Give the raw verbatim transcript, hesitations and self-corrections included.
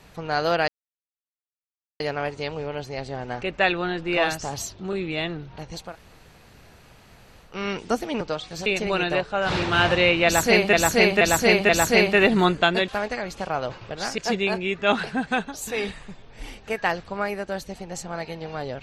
fundadora. Joana Vertier, muy buenos días, Joana. ¿Qué tal? Buenos días. ¿Cómo estás? Muy bien. Gracias por... Mm, doce minutos. Sí, bueno, he dejado a mi madre y a la sí, gente, a la sí, gente, a la sí, gente, a la sí. gente desmontando. Exactamente, que habéis cerrado, ¿verdad? Sí, chiringuito. Sí. ¿Qué tal? ¿Cómo ha ido todo este fin de semana aquí en Llucmajor?